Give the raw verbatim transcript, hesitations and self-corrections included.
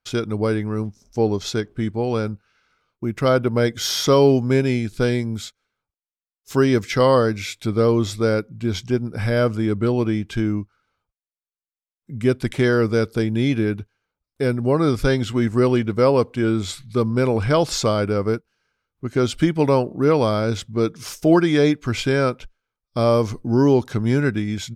sit in a waiting room full of sick people. And we tried to make so many things free of charge to those that just didn't have the ability to get the care that they needed. And one of the things we've really developed is the mental health side of it, because people don't realize, but forty-eight percent of rural communities